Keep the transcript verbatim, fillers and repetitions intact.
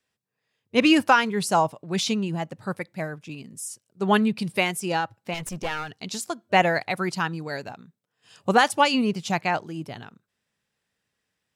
Maybe you find yourself wishing you had the perfect pair of jeans, the one you can fancy up, fancy down, and just look better every time you wear them. Well, that's why you need to check out Lee Denim.